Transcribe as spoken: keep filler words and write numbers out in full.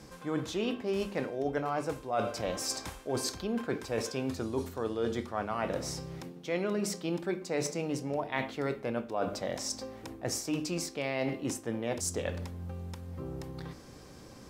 Your G P can organise a blood test or skin prick testing to look for allergic rhinitis. Generally, skin prick testing is more accurate than a blood test. A C T scan is the next step.